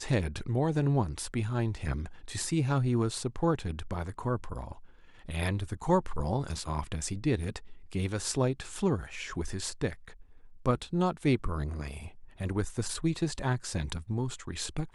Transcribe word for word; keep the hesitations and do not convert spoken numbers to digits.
its head more than once behind him to see how he was supported by the corporal, and the corporal, as oft as he did it, gave a slight flourish with his stick, but not vaporingly, and with the sweetest accent of most respectful